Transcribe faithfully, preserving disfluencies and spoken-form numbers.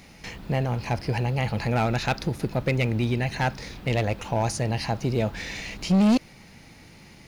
แน่นอนครับคือพนักงานของทางเรานะครับถูกฝึกมาเป็นอย่างดีนะครับในหลายๆคอร์สเลยนะครับทีเดียวทีนี้